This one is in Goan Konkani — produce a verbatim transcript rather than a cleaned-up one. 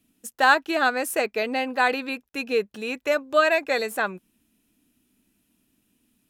दिसता की हांवें सॅकंड हँड गाडी विकती घेतली तें बरें केलें सामकें.